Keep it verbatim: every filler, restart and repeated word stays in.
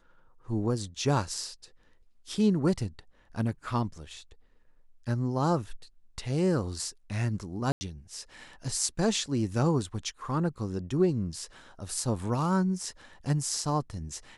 who was just, keen-witted, and accomplished, and loved tales and legends, especially those which chronicle the doings of sovrans and sultans